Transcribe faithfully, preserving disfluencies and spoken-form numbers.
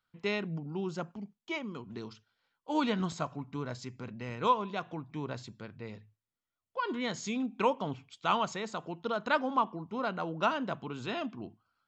ter blusa. Por que, meu Deus? Olha a nossa cultura se perder. Olha a cultura se perder. Quando é assim, trocam, estão a ser essa cultura. Tragam uma cultura da Uganda, por exemplo.